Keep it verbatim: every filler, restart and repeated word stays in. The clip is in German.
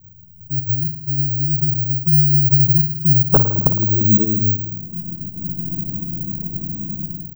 Doch was, wenn all diese Daten nur noch an Drittstaaten weitergegeben werden?